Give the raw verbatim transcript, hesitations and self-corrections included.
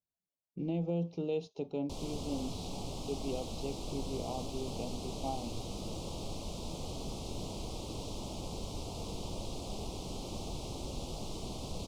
Nevertheless, the conclusions have to be objectively argued and defined.